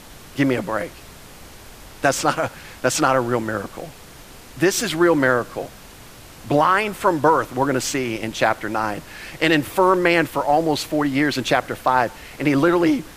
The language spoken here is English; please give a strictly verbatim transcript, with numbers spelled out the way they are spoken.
Give me a break. That's not a, that's not a real miracle. This is real miracle. Blind from birth, we're going to see in chapter nine. An infirm man for almost forty years in chapter five. And he literally